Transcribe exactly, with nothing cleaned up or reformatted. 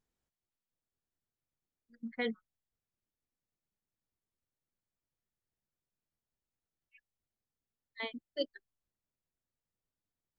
حلو. أيوة.